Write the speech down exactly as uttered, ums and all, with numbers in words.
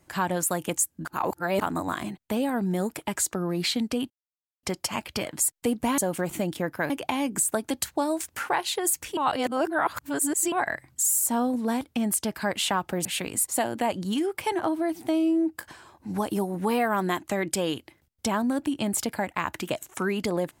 avocados like it's gray on the line. They are milk expiration date detectives. They bad overthink your growing eggs like the twelve precious people are. So let Instacart shoppers groceries so that you can overthink what you'll wear on that third date. Download the Instacart app to get free delivery